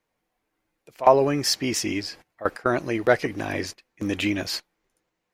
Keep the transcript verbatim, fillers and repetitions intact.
The following species are currently recognized in the genus.